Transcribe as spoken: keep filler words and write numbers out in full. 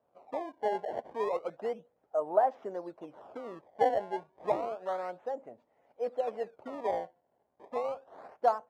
think there's actually a, a good a lesson that we can see from this giant run-on sentence. It's as if Peter can't stop